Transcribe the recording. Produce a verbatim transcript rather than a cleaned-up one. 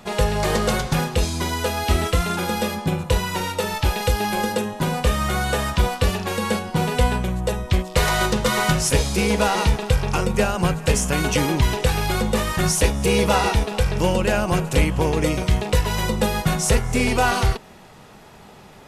Se ti va andiamo a testa in giù, se ti va voliamo a Tripoli, se ti va